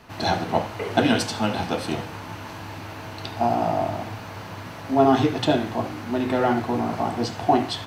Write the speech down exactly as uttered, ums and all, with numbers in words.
to have the problem? How do you know it's time to have that feel? Uh, when I hit the turning point, when you go around the corner on a bike, there's a point